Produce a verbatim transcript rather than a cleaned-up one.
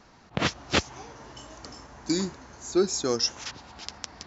ты сосешь